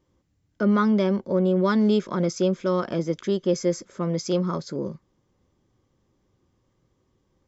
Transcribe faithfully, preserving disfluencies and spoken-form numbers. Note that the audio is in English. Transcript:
among them only one lived on the same floor as the three cases from the same household